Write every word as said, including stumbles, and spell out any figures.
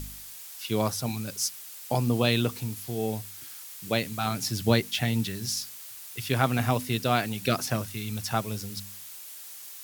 if you are someone that's on the way looking for weight imbalances, weight changes, if you're having a healthier diet and your gut's healthier, your metabolism's